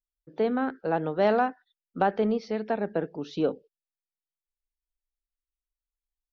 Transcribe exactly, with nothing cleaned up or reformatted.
tema, la novel·la va tenir certa repercussió.